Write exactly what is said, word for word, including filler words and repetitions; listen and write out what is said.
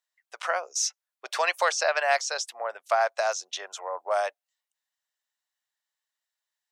The pros. With twenty-four seven access to more than five thousand gyms worldwide,